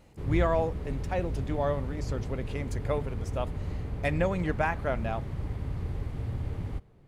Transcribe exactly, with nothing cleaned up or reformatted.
We are all entitled to do our own research when it came to COVID and the stuff. And knowing your background now,